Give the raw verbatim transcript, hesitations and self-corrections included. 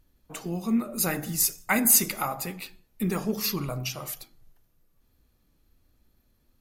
Autoren sei dies einzigartig in der Hochschullandschaft.